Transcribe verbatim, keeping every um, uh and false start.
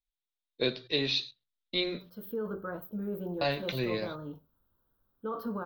It is in to feel the breath move in your chest or belly. Not to worry.